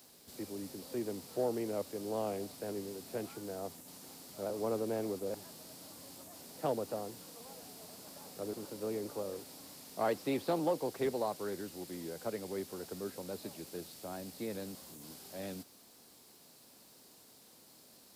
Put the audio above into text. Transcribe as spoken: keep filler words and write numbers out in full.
People, you can see them forming up in line, standing at attention now. Uh, one of the men with a helmet on, others in civilian clothes. All right, Steve, some local cable operators will be uh, cutting away for a commercial message at this time. C N N and